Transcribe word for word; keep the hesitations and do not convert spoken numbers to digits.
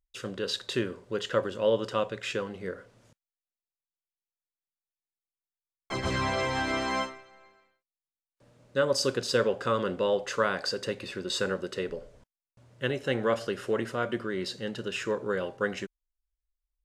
from Disc two, which covers all of the topics shown here. Now let's look at several common ball tracks that take you through the center of the table. Anything roughly forty-five degrees into the short rail brings you